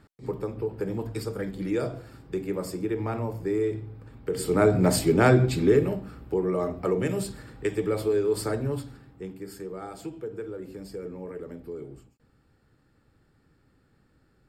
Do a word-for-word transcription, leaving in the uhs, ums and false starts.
Por tanto, tenemos esa tranquilidad de que va a seguir en manos de personal nacional chileno, por lo, a lo menos este plazo de dos años en que se va a suspender la vigencia del nuevo reglamento de uso.